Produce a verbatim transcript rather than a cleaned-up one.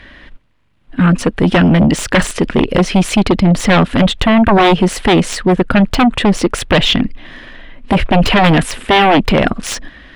answered the young man disgustedly as he seated himself and turned away his face with a contemptuous expression. "They've been telling us fairy tales.